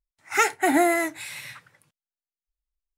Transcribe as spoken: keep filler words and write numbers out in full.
Ha ha ha!